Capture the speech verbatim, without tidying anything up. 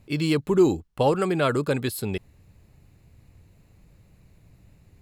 ఇది ఎప్పుడూ పౌర్ణమి నాడు కనిపిస్తుంది.